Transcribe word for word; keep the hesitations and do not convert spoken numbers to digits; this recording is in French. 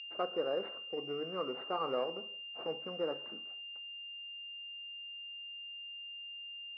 extraterrestre pour devenir le Star-Lord, champion galactique.